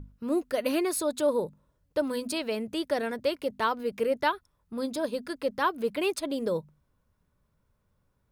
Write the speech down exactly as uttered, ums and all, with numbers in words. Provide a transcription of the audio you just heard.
मूं कॾहिं न सोचियो हो त मुंहिंजे वेनती करण ते किताब विक्रेता मुंहिंजो हिकु किताबु विकिणे छॾींदो।